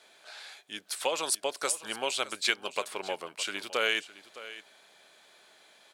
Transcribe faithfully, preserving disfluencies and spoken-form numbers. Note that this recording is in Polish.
I tworząc podcast nie można być jednoplatformowym, czyli tutaj